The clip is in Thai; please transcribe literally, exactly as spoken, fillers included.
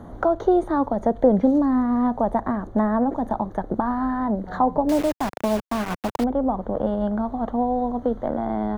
ก็ขี้เศร้ากว่าจะตื่นขึ้นมากว่าจะอาบน้ำแล้วกว่าจะออกจากบ้านเขาก็ไม่ได้จับโทรศัพท์เขาก็ไม่ได้บอกตัวเองเขาขอโทษเขาผิดไปแล้ว